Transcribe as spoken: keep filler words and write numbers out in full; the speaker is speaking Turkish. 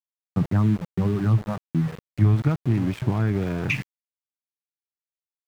Yan, Yozgat. Yozgat mıymış? Vay be.